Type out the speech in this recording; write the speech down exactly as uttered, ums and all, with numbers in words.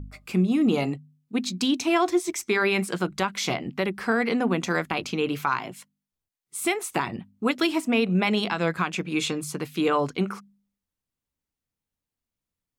Communion, which detailed his experience of abduction that occurred in the winter of nineteen eighty-five. Since then, Whitley has made many other contributions to the field, including